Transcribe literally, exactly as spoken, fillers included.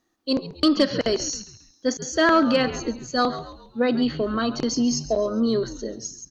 In interphase, the cell gets itself ready for mitosis or meiosis.